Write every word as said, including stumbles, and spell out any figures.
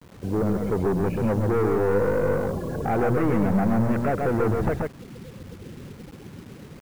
مش نبذوه على بينة، معناها نقاط اللي